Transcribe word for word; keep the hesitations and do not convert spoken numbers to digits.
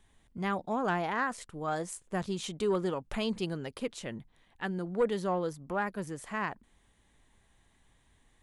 Now all I asked was that he should do a little painting in the kitchen, and the wood is all as black as his hat.